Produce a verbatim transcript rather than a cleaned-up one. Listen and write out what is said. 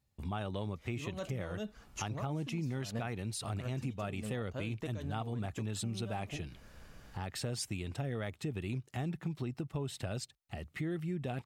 myeloma patient care, oncology nurse guidance on antibody therapy and novel mechanisms of action. Access the entire activity and complete the post-test at peerview dot